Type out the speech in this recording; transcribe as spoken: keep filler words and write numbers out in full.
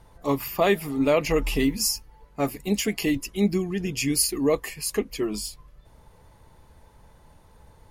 of five larger caves have intricate Hindu religious rock sculptures.